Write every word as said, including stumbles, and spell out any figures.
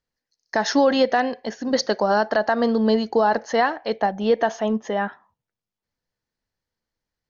Kasu horietan ezinbestekoa da tratamendu medikua hartzea eta dieta zaintzea.